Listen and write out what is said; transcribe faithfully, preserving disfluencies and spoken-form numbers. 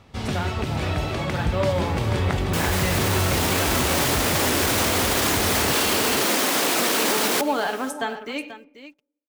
Estaban como comprando como dar bastante